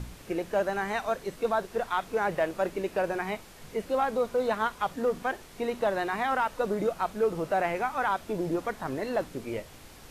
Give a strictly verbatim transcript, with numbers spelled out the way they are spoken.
Click कर देना है और इसके बाद फिर आपको यहाँ डन पर क्लिक कर देना है। इसके बाद दोस्तों यहाँ अपलोड पर क्लिक कर देना है और आपका वीडियो अपलोड होता रहेगा और आपकी वीडियो पर थंबनेल लग चुकी है।